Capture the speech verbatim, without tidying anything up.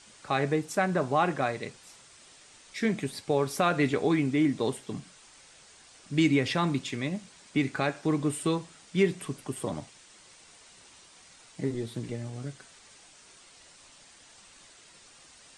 Kaybetsen de var gayret. Çünkü spor sadece oyun değil dostum. Bir yaşam biçimi, bir kalp vurgusu, bir tutku sonu. Ne diyorsun genel olarak?